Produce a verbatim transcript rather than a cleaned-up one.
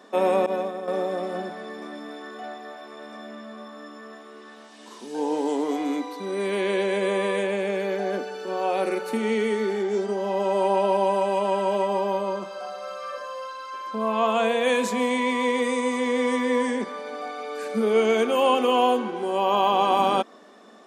Con te partirò, paesi che non ho mai